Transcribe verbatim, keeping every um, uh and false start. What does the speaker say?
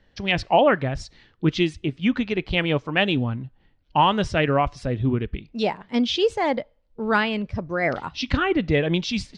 we ask all our guests, which is if you could get a cameo from anyone on the site or off the site, who would it be? Yeah. And she said Ryan Cabrera. She kind of did. I mean, she's